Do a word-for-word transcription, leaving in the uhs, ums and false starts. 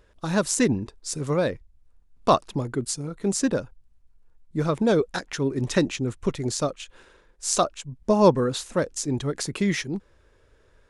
I have sinned, c'est vrai. But, my good sir, consider. You have no actual intention of putting such, such barbarous threats into execution.